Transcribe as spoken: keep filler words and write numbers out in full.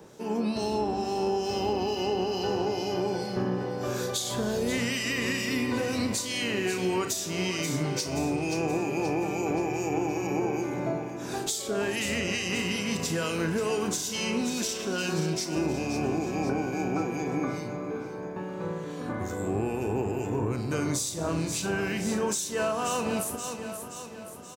谁能解我情衷？谁将柔情深重？若能相知又相逢。